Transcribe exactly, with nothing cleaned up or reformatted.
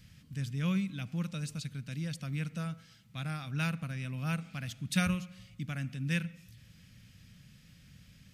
Desde hoy, la puerta de esta Secretaría está abierta para hablar, para dialogar, para escucharos y para entender